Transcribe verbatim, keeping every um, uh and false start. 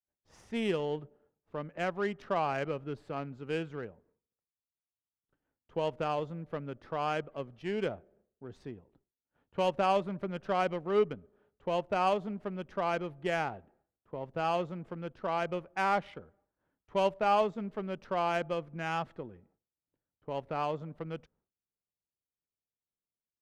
sealed from every tribe of the sons of Israel. twelve thousand from the tribe of Judah were sealed. twelve thousand from the tribe of Reuben. twelve thousand from the tribe of Gad. twelve thousand from the tribe of Asher. twelve thousand from the tribe of Naphtali. twelve thousand from the